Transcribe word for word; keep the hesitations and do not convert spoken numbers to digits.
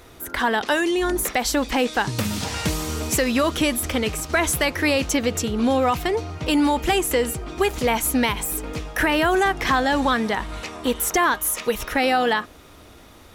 It's colour only on special paper. So your kids can express their creativity more often, in more places, with less mess. Crayola Colour Wonder. It starts with Crayola.